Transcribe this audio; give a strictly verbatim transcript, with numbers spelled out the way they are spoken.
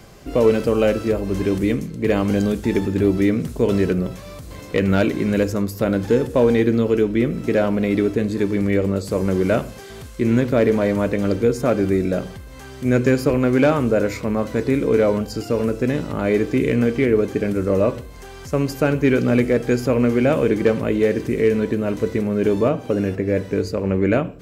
പവന് തൊള്ളായിരത്തി അറുപത് രൂപയും ഗ്രാമിന് നൂറ്റി ഇരുപത് രൂപയും കുറഞ്ഞിരുന്നു. എന്നാൽ ഇന്നലെ സംസ്ഥാനത്ത് പവന് ഇരുന്നൂറ് രൂപയും ഗ്രാമിന് ഇരുപത്തിയഞ്ച് രൂപയും ഉയർന്ന സ്വർണ്ണവില ഇന്ന് കാര്യമായ മാറ്റങ്ങൾക്ക് സാധ്യതയില്ല. ഇന്നത്തെ സ്വർണ്ണവില അന്താരാഷ്ട്ര മാർക്കറ്റിൽ ഒരു ഔൺസ് സ്വർണത്തിന് ആയിരത്തി എണ്ണൂറ്റി എഴുപത്തിരണ്ട് ഡോളർ. സംസ്ഥാനത്ത് ഇരുപത്തിനാല് ക്യാരറ്റ് സ്വർണ്ണവില ഒരു ഗ്രാം അയ്യായിരത്തി എഴുന്നൂറ്റി നാൽപ്പത്തി മൂന്ന് രൂപ. പതിനെട്ട് ക്യാരറ്റ് സ്വർണ്ണവില